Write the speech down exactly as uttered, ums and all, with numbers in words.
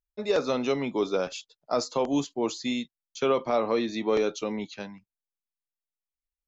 چندی از آنجا میگذشت. از طاووس پرسید: چرا پرهای زیبایت را میکنی؟